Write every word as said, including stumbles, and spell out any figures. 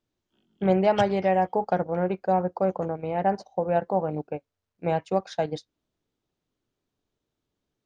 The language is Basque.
Mende amaierarako karbonorik gabeko ekonomiarantz jo beharko genuke, mehatxuak saihestuz.